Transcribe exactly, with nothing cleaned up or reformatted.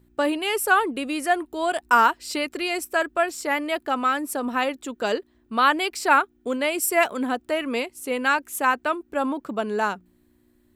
पहिनेसँ division core आ क्षेत्रीय स्तर पर सैन्य कमान सम्हारि चुकल मानेकशॉ उन्नैस सए उनहत्तरि मे सेनाक सातम प्रमुख बनलाह।